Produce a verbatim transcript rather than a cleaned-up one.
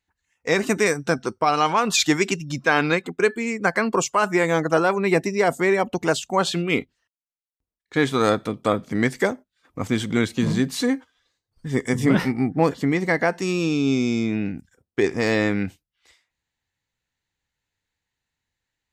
έρχεται, παραλαμβάνουν τη συσκευή και την κοιτάνε και πρέπει να κάνουν προσπάθεια για να καταλάβουν γιατί διαφέρει από το κλασικό ασημί. Ξέρεις, τώρα το, το, το θυμήθηκα με αυτή τη συγκλονιστική συζήτηση. Θυμήθηκα κάτι ε,